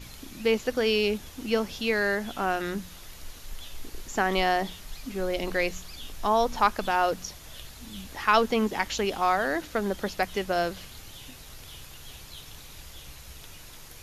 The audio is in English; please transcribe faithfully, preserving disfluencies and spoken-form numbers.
basically you'll hear um, Sonia, Julia, and Grace all talk about how things actually are from the perspective of